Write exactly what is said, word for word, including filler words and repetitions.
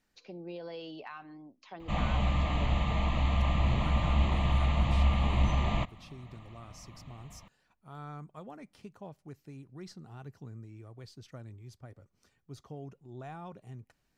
can really um, turn the dial on gender. Achieved in the last six months. Um, I want to kick off with the recent article in the uh, West Australian newspaper. It was called Loud and